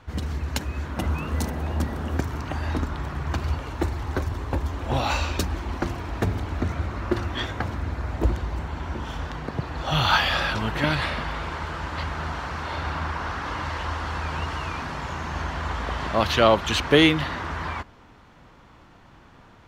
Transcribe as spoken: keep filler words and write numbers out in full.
와. Oh, look good. That's where I've just been.